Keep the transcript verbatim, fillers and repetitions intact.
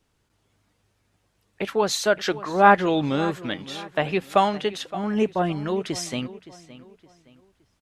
It was such a gradual movement that he found it only by noticing.